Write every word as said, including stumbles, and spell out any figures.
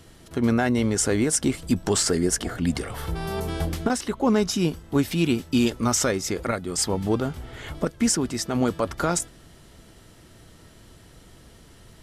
воспоминаниями советских и постсоветских лидеров. Нас легко найти в эфире и на сайте Радио Свобода. Подписывайтесь на мой подкаст